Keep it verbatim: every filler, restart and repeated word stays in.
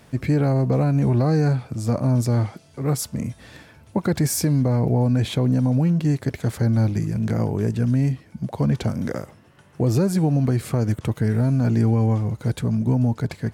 Mipira barani Ulaya zaanza rasmi, wakati Simba waonesha unyama mwingi katika fainali ya ngao ya jamii mkoani Tanga. Wazazi wa mwomba hifadhi kutoka Iran aliyeuawa wakati wa mgomo katika